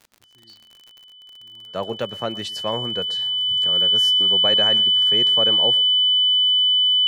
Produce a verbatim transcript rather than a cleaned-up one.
Darunter befanden sich zweihundert Kavalleristen, wobei der heilige Prophet vor dem Auf